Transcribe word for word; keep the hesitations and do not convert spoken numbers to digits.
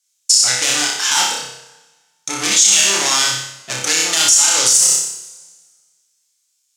are gonna happen. But reaching everyone and breaking down silos